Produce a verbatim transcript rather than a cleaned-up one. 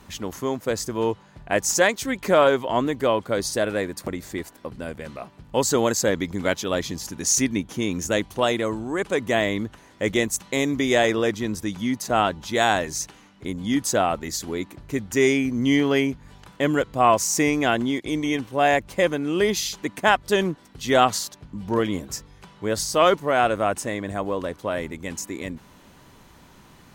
National Film Festival at Sanctuary Cove on the Gold Coast, Saturday the twenty-fifth of November. Also, I want to say a big congratulations to the Sydney Kings. They played a ripper game against N B A legends, the Utah Jazz, in Utah this week. Kadee, Newley, Amritpal Singh, our new Indian player, Kevin Lish, the captain, just brilliant. We are so proud of our team and how well they played against the N B A.